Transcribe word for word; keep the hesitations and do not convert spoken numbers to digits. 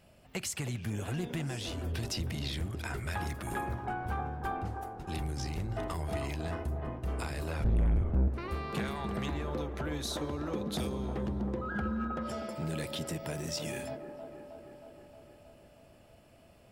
Excalibur, l'épée magique. Petit bijou à Malibu. Limousine en ville. I love you. quarante millions de plus au loto. Ne la quittez pas des yeux.